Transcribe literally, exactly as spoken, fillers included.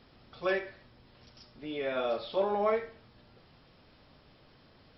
click the uh, solenoid